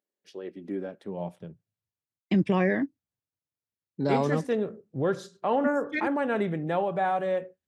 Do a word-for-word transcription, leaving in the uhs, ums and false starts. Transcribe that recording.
Actually, if you do that too often. Employer? No, no. Interesting. Worst owner, I might not even know about it.